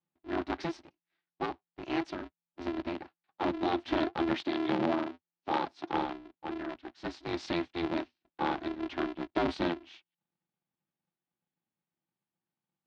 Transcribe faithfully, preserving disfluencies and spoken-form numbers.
neurotoxicity? Well, the answer is in the data. I would love to understand your thoughts on, on neurotoxicity, safety with, uh, in terms of dosage,